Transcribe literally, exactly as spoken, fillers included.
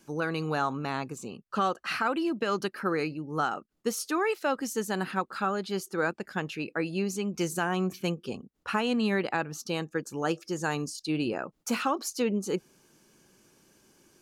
Learning Well magazine called How Do You Build a Career You Love? The story focuses on how colleges throughout the country are using design thinking, pioneered out of Stanford's Life Design Studio, to help students